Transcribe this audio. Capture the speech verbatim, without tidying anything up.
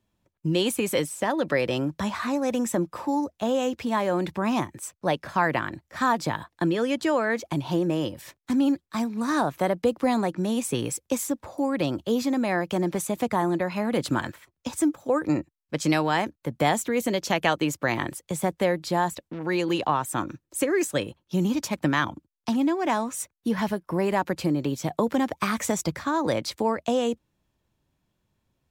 Macy's is celebrating by highlighting some cool A A P I-owned brands like Cardon, Kaja, Amelia George, and Hey Mave. I mean, I love that a big brand like Macy's is supporting Asian American and Pacific Islander Heritage Month. It's important. But you know what? The best reason to check out these brands is that they're just really awesome. Seriously, you need to check them out. And you know what else? You have a great opportunity to open up access to college for A A P I.